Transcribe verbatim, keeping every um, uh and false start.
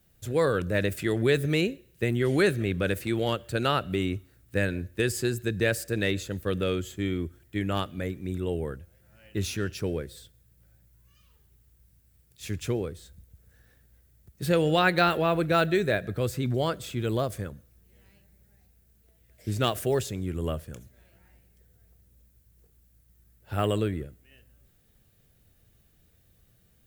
word that if you're with me, then you're with me. But if you want to not be, then this is the destination for those who do not make me Lord. It's your choice. It's your choice. You say, well, why God? Why would God do that? Because he wants you to love him. He's not forcing you to love him. Hallelujah.